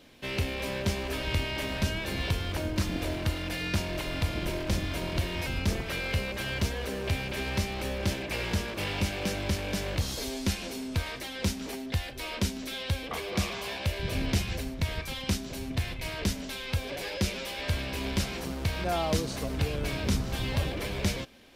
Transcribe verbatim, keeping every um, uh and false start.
No, we'll stop here.